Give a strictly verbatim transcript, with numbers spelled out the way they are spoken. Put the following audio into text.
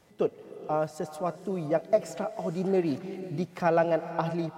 uh, sesuatu yang extraordinary di kalangan ahli